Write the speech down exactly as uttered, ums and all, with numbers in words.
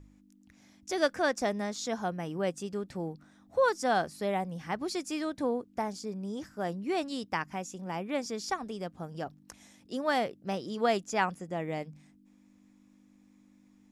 这个课程呢，适合每一位基督徒，或者虽然你还不是基督徒，但是你很愿意打开心来认识上帝的朋友，因为每一位这样子的人，